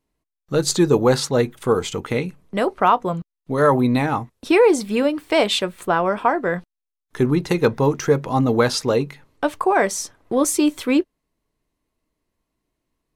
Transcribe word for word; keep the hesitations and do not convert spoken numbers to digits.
Let's do the West Lake first, okay? No problem. Where are we now? Here is viewing fish of Flower Harbor. Could we take a boat trip on the West Lake? Of course. We'll see three